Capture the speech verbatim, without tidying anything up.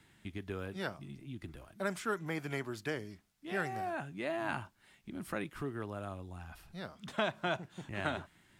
you could do it. Yeah. You, you can do it. And I'm sure it made the neighbor's day yeah, hearing that. Yeah, yeah. Even Freddy Krueger let out a laugh. Yeah. Yeah.